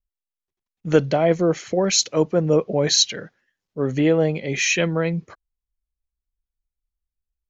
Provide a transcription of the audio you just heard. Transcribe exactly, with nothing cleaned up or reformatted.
The diver forced open the oyster, revealing a shimmering pearl.